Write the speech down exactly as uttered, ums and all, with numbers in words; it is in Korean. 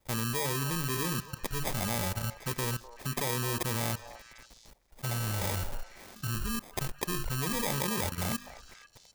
하는데 이분들은 그렇지 않아요. 그래서 진짜 오늘 제가 어, 이분 그 대면으로 안 가는 거 맞나?